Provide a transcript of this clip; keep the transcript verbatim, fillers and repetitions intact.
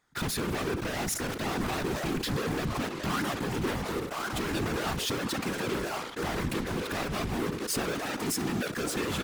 ખાસ્યભાવે પ્રયાસ કરતા મારું પીઠને લગભગ તાણ આપી દીધો હતો, જોઈને મને આશ્ચર્યચકિત કર્યો, કારણ કે ભૂતકાળમાં હું સરળતાથી સિલિન્ડર ખસે